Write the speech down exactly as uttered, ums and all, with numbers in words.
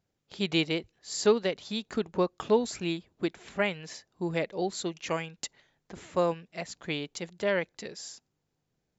He did it so that he could work closely with friends who had also joined the firm as creative directors.